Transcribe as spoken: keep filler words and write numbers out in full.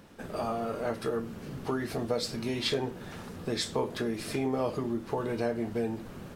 Uh, after a brief investigation, they spoke to a female who reported having been